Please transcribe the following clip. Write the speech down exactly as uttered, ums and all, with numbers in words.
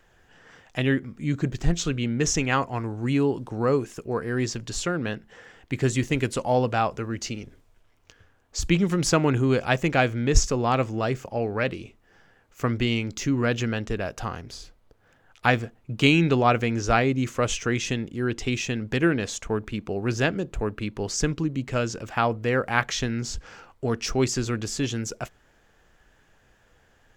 And you're, you could potentially be missing out on real growth or areas of discernment because you think it's all about the routine. Speaking from someone who I think I've missed a lot of life already from being too regimented at times. I've gained a lot of anxiety, frustration, irritation, bitterness toward people, resentment toward people, simply because of how their actions or choices or decisions affect.